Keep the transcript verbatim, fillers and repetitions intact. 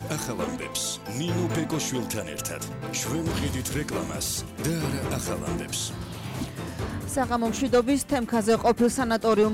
ახალ ამბებს ნინო ბეკოშვილთან ერთად ჩვენ ვყიდით რეკლამას და არა ახალ ამბებს. საღამო მშვიდობის თემქაზე ყოფილ სანატორიუმ